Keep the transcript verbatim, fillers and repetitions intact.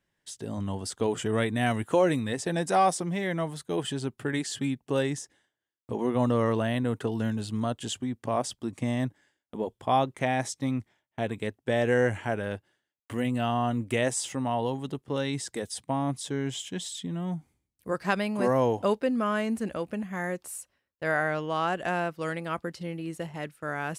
Still in Nova Scotia right now recording this, and it's awesome here. Nova Scotia is a pretty sweet place, but we're going to Orlando to learn as much as we possibly can about podcasting, how to get better, how to bring on guests from all over the place, get sponsors, just, you know, we're coming grow. with open minds and open hearts. There are a lot of learning opportunities ahead for us.